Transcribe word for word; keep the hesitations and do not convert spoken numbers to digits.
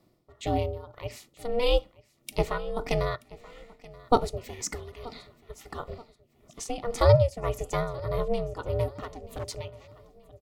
joy in your life. For me, if I'm looking at, what was my first goal again? I've forgotten. See, I'm telling you to write it down, and I haven't even got my notepad in front of me.